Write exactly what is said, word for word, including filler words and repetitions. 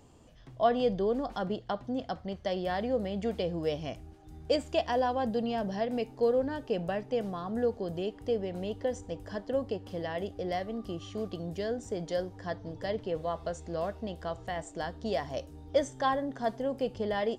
और ये दोनों अभी अपनी अपनी तैयारियों में जुटे हुए हैं। इसके अलावा दुनिया भर में कोरोना के बढ़ते मामलों को देखते हुए मेकर्स ने खतरों के खिलाड़ी ग्यारह की शूटिंग जल्द से जल्द खत्म करके वापस लौटने का फैसला किया है। इस कारण खतरों के खिलाड़ी